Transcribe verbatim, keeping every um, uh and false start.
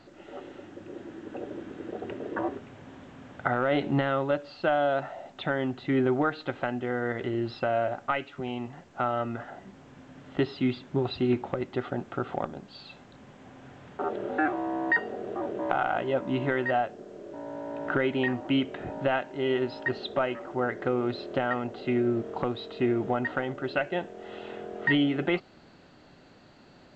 Alright, now let's uh, turn to the worst offender is uh, iTween. Um, this you will see quite different performance. Uh, yep, you hear that grating beep. That is the spike where it goes down to close to one frame per second. The, the base